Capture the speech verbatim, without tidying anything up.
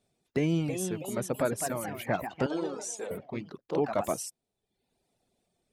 Tensa, começa a aparecer uns reatância, com indutor, capacitor.